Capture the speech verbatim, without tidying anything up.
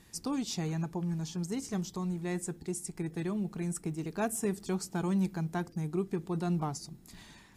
Стоича. Я напомню нашим зрителям, что он является пресс-секретарем украинской делегации в трехсторонней контактной группе по Донбассу.